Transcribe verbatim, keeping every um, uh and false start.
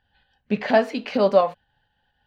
Because he killed off